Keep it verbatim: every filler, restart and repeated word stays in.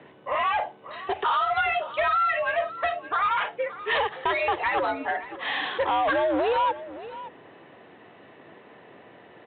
Oh my God! What a surprise! Great. I love her. Uh, well, we all